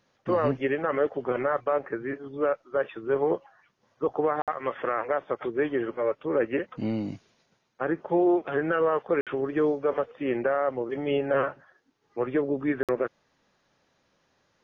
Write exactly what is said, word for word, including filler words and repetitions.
tubagira inama yo kugana banki zashyizeho zo kubaha amafaranga sako zegerejwe abaturage ariko hari n'abakoresha uburyo bw'amatsinda mu bimina mu buryo bw'ubwizerane